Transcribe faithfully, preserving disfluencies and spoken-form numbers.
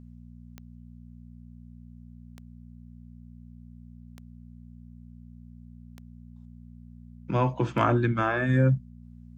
موقف معلم معايا.